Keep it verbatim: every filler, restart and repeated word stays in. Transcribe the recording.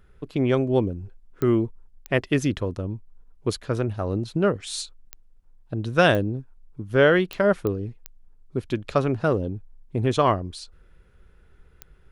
looking young woman who, Aunt Izzie told them, was Cousin Helen's nurse, and then, very carefully, lifted Cousin Helen in his arms.